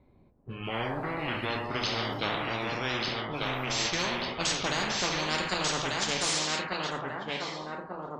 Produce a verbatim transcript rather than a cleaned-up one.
Mauro li va presentar al rei la dimissió esperant que el monarca la rebutgés.